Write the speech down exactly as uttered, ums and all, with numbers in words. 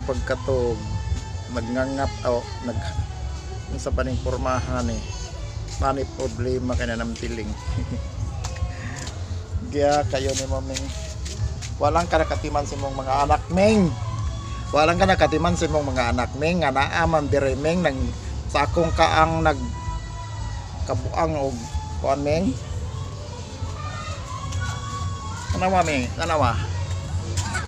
pagkatog nagngangat o nag sa paning pormahan eh mani problema kaya ng tiling. Kaya kayo ni maming walang kanakatiman sa mong mga anak meng walang kanakatiman sa mong mga anak meng nga naaman dire meng nang sa akong kaang nag kabuang og kuan meng ano maming ano